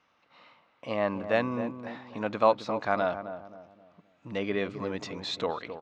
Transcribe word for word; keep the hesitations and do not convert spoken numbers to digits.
and then, you know, develop some kind of negative limiting story.